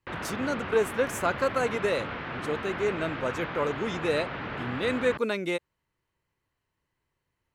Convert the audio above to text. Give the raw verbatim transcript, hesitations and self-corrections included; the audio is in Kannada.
ಚಿನ್ನದ್ ಬ್ರೇಸ್ಲೆಟ್ ಸಖತ್ತಾಗಿದೆ, ಜೊತೆಗೆ ನನ್ ಬಜೆಟ್ ಒಳಗೂ ಇದೆ. ಇನ್ನೇನ್ ಬೇಕು ನಂಗೆ?